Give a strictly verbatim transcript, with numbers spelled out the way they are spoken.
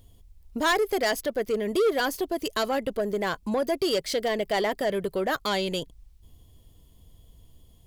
భారత రాష్ట్రపతి నుండి రాష్ట్రపతి అవార్డు పొందిన మొదటి యక్షగాన కళాకారుడు కూడా ఆయనే.